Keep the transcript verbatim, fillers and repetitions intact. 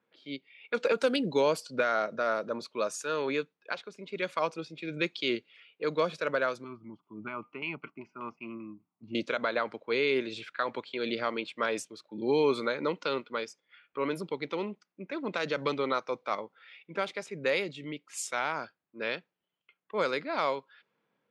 que eu, eu também gosto da, da, da musculação, e eu acho que eu sentiria falta no sentido de que eu gosto de trabalhar os meus músculos, né? Eu tenho a pretensão, assim, de trabalhar um pouco eles, de ficar um pouquinho ali realmente mais musculoso, né? Não tanto, mas pelo menos um pouco. Então, eu não, não tenho vontade de abandonar total. Então, acho que essa ideia de mixar, né? Pô, é legal.